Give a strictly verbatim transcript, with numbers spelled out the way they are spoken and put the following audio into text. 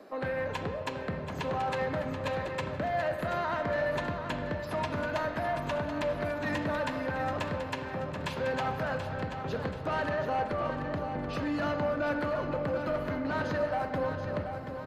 Suavemente, bésame, sobre la tête comme le feu d'italien. Je fais la fête, j'écoute pas les ragots. Je suis à Monaco, le poteau fume la gelato.